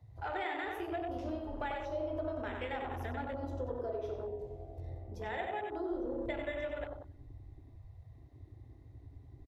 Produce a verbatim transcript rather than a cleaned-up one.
હવે આના સિવાય બીજો એક ઉપાય છે કે તમે માટેના વાસણમાં તેને સ્ટોર કરી શકો. જ્યારે પણ દૂધ રૂમ ટેમ્પરેચર પર